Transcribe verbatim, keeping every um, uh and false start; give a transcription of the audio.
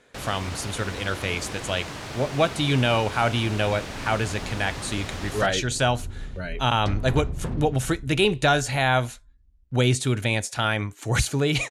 from some sort of interface that's like, what what do you know? How do you know it? How does it connect? So you can refresh right. yourself. Right. Um, like what what will free, the game does have ways to advance time forcefully.